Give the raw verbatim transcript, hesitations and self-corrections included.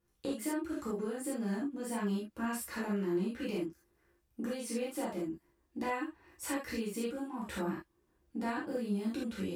एग्जामफोरखौबो जोङो मोजाङै पास खालामनानै फैदों। ग्रेजुवेट जादों। दा साख्रि जेबो मावथ'आ। दा ओरैनो दंथ'यो।